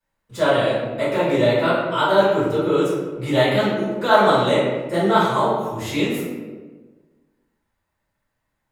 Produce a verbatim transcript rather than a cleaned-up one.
जाल्यार एका गिरायकाक आदार करतकच गिरायकान उपकार मानले तेन्ना हांव खोशेन